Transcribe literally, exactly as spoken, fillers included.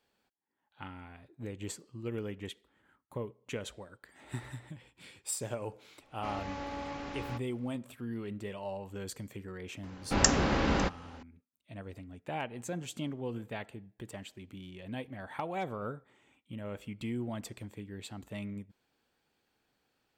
Uh, they just literally just, quote, just work. So um, if they went through and did all of those configurations um, and everything like that, it's understandable that that could potentially be a nightmare. However, you know, if you do want to configure something